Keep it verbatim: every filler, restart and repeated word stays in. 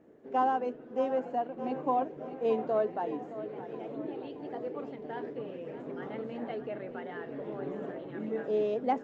Cada vez debe ser mejor en todo el país. ¿La línea eléctrica qué porcentaje semanalmente hay que reparar? ¿Cómo es esa dinámica? Eh, las